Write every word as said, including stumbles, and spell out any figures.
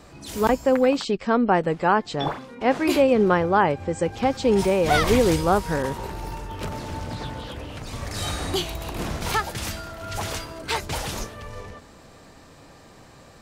Like the way she come by the gacha. Every day in my life is a catching day. I really love her.